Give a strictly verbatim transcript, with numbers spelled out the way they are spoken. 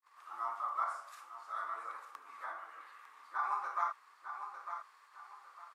tanggal empat belas secara melihat signifikan. Namun tetap, namun tetap, namun tetap.